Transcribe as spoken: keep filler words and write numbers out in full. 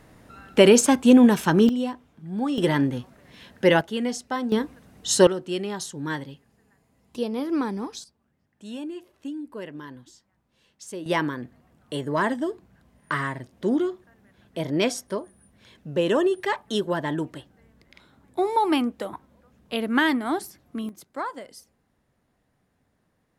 Teresa tiene una familia muy grande, pero aquí en España solo tiene a su madre. ¿Tiene hermanos? Tiene cinco hermanos. Se llaman Eduardo, Arturo, Ernesto, Verónica y Guadalupe. Un momento. Hermanos means brothers.